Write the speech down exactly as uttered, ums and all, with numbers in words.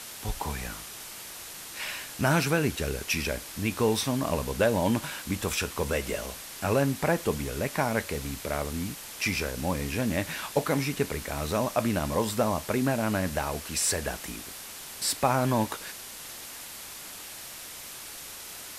pokoja. Náš veliteľ, čiže Nicholson alebo Delon, by to všetko vedel. A len preto by lekárke výpravy, čiže mojej žene, okamžite prikázal, aby nám rozdala primerané dávky sedatív. Spánok